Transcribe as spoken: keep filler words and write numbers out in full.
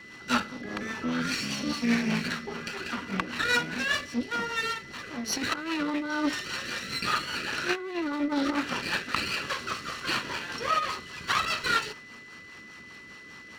Say hi, Elmo. Hi, Elmo.